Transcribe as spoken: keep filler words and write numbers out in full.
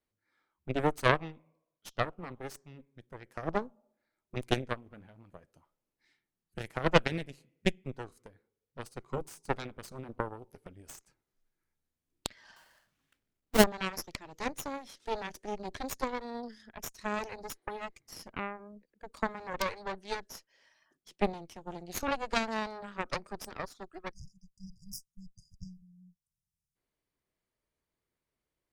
Und ich würde sagen, starten wir am besten mit der Ricarda und gehen dann über den Hermann weiter. Ricarda, wenn ich dich bitten dürfte, was du kurz zu deiner Person ein paar Worte verlierst. Ja, mein Name ist Ricarda Denzer. Ich bin als bildende Künstlerin als Teil in das Projekt ähm, gekommen oder involviert. Ich bin in Tirol in die Schule gegangen, habe einen kurzen Ausflug über